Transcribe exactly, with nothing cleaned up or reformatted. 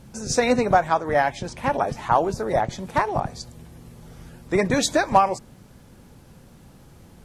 It doesn't say anything about how the reaction is catalyzed. How is the reaction catalyzed? The induced fit model